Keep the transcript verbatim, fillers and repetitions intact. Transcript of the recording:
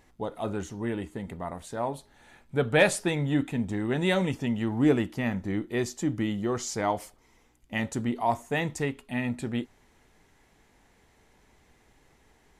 what others really think about ourselves. The best thing you can do, and the only thing you really can do, is to be yourself and to be authentic and to be